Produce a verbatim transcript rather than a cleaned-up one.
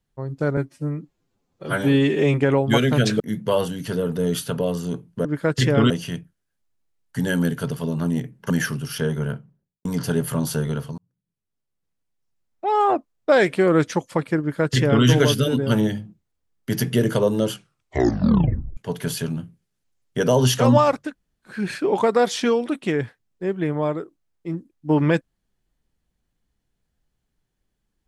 O internetin Hani bir engel diyorum olmaktan ki çıkıp hani bazı ülkelerde işte bazı birkaç yer. belki Güney Amerika'da falan hani meşhurdur şeye göre. İngiltere'ye, Fransa'ya göre falan. Aa, belki öyle çok fakir birkaç yerde Teknolojik olabilir açıdan yani. hani bir tık geri kalanlar podcast yerine. Ya da Ama alışkanlık. artık o kadar şey oldu ki ne bileyim var in- bu